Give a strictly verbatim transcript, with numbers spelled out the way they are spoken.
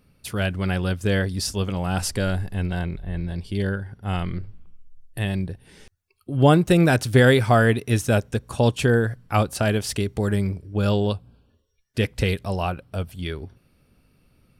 thread when I lived there. I used to live in Alaska and then and then here. Um, and one thing that's very hard is that the culture outside of skateboarding will dictate a lot of you.